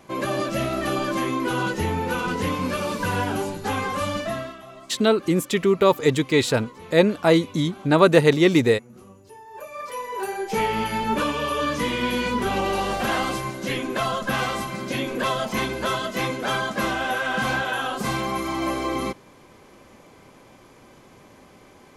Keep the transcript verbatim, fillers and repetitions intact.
National institute of education N I E ನವದೆಹಲಿಯಲ್ಲಿದೆ.